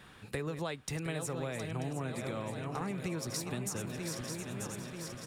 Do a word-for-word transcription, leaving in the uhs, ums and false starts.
They lived like ten minutes away. No one wanted to go. I don't even think it was expensive.